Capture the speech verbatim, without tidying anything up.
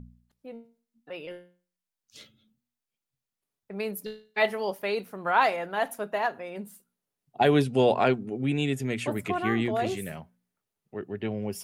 It means gradual fade from Brian. That's what that means. I was well. I we needed to make sure What's we could hear on, you because you know we're we're doing with